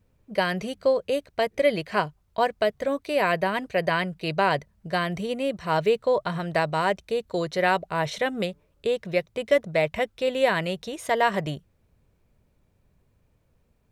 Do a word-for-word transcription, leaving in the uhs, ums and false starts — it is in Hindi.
गांधी को एक पत्र लिखा और पत्रों के आदान प्रदान के बाद गांधी ने भावे को अहमदाबाद के कोचराब आश्रम में एक व्यक्तिगत बैठक के लिए आने की सलाह दी।